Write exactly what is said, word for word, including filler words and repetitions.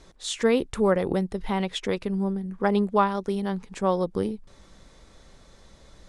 Straight toward it went the panic-stricken woman, running wildly and uncontrollably.